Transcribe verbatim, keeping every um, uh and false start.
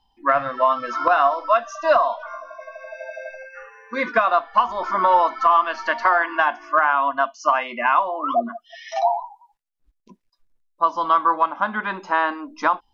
rather long as well, but still. We've got a puzzle from old Thomas to turn that frown upside down. Puzzle number one hundred ten, jump